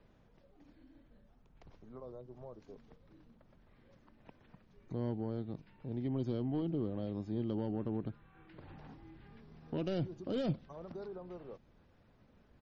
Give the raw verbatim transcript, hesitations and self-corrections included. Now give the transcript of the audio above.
ഇല്ലടാ ഞാൻ ചുമ്മാ അടിച്ചു. ആ പോയേക്കാം. എനിക്ക് മണി സെവൻ പോയിന്റ് വേണമായിരുന്നു. സീനില്ല. പോ പോട്ടെ പോട്ടെ പോട്ടെ. അയ്യോ അവനെ കേറില്ല അവൻ കേറില്ല.